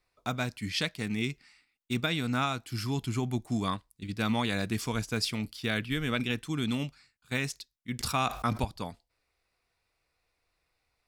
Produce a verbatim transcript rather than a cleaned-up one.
abattus chaque année. Et bah, il y en a toujours, toujours beaucoup. Hein. Évidemment, il y a la déforestation qui a lieu, mais malgré tout, le nombre reste ultra important.